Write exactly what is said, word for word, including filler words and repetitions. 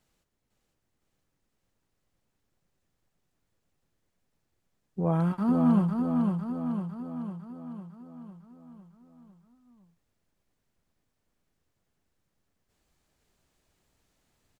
Uau!